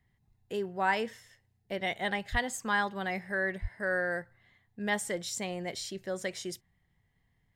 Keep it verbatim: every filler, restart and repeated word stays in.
a wife, and I, and I kind of smiled when I heard her message saying that she feels like she's